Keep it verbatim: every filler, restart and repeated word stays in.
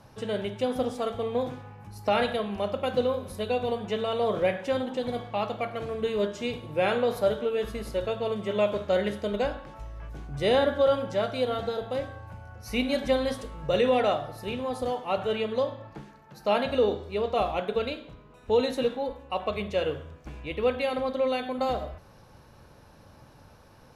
వచ్చిన నిత్యావసర సరుకులను స్థానిక మత పెద్దలు శ్రీకాకుళం జిల్లాలో రెడ్ జోన్కు చెందిన పాతపట్నం నుండి వచ్చి వ్యాన్లో సరుకులు వేసి శ్రీకాకుళం జిల్లాకు తరలిస్తుండగా జేఆర్పురం జాతీయ రహదారిపై సీనియర్ జర్నలిస్ట్ బలివాడ శ్రీనివాసరావు ఆధ్వర్యంలో స్థానికులు యువత అడ్డుకొని పోలీసులకు అప్పగించారు. ఎటువంటి అనుమతులు లేకుండా